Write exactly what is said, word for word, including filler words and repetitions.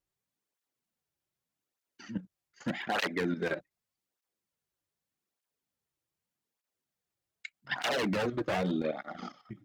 حرق ال حرق الجهاز بتاع ال